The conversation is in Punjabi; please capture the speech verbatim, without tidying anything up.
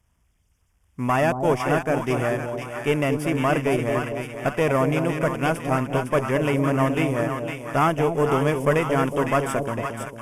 ਮਾਇਆ ਘੋਸ਼ਣਾ ਕਰਦੀ ਹੈ ਕਿ ਨੈਂਸੀ ਮਰ ਗਈ ਹੈ ਅਤੇ ਰੌਨੀ ਨੂੰ ਘਟਨਾ ਸਥਾਨ ਤੋਂ ਭੱਜਣ ਲਈ ਮਨਾਉਂਦੀ ਹੈ ਤਾਂ ਜੋ ਉਹ ਦੋਵੇਂ ਫੜੇ ਜਾਣ ਤੋਂ ਬਚ ਸਕਣ।